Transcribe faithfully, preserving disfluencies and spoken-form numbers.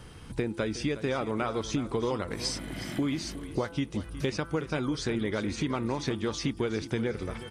setenta y siete ha donado cinco dólares. Uis, Wakiti, esa puerta luce ilegalísima, no sé yo si puedes tenerla.